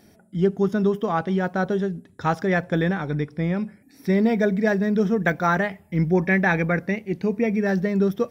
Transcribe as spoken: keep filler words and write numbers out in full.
ये क्वेश्चन दोस्तों आता ही आता है, तो खासकर याद कर लेना। अगर देखते हैं हम, सेनेगल की राजधानी दोस्तों डकार है, इंपॉर्टेंट। आगे बढ़ते हैं। इथियोपिया की राजधानी दोस्तों